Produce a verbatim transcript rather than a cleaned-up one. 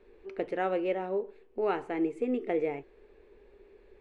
कचरा वगैरह हो वो आसानी से निकल जाए।